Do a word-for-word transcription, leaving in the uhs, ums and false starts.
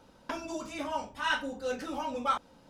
มึงดูที่ห้องผ้ากูเกินครึ่งห้องมึงบ้าง